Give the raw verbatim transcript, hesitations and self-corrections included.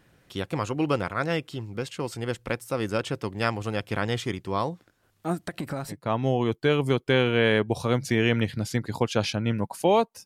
Aké máš obľúbené raňajky? Bez čoho si nevieš predstaviť začiatok dňa, možno nejaký raňajší rituál? אז תקי קלאסי. כאמור, יותר ויותר בוחרים צעירים נכנסים ככל שהשנים נוקפות.